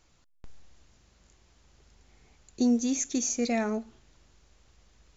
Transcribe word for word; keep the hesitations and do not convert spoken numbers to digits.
индийский сериал